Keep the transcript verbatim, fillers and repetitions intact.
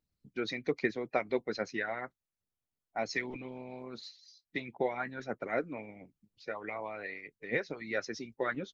Yo siento que eso tardó, pues hacía, hace unos cinco años atrás no se hablaba de, de eso y hace cinco años